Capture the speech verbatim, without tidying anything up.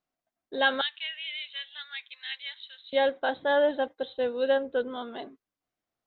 La mà que dirigeix la maquinària social passa desapercebuda en tot moment.